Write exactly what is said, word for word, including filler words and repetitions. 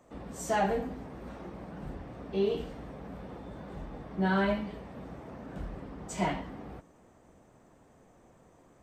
seven, eight, nine, ten.